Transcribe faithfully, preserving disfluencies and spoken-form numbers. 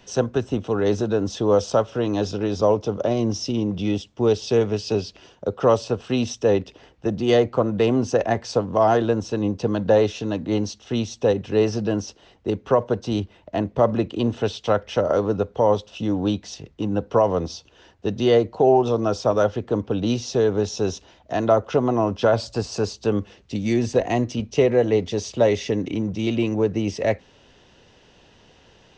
sympathy for residents who are suffering as a result of A N C-induced poor services across the Free State. The D A condemns the acts of violence and intimidation against Free State residents, their property and public infrastructure over the past few weeks in the province. The D A calls on the South African Police Services and our criminal justice system to use the anti-terror legislation in dealing with these acts.